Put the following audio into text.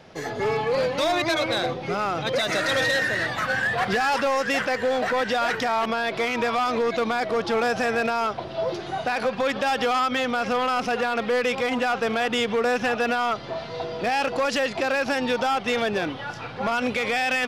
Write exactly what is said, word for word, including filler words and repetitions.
दो भी करो था। हाँ अच्छा अच्छा चलो शेर सुनो। याद होती तकू को आख्या मैं कहीं दे वांगू तो मैं को छुड़े थे देना तक पुछदा जो आमी मैं सोना सजान बेड़ी कहीं जाते मैडी बुढ़े से देना गैर कोशिश करे सन जुदा थी वंजन मान के गैर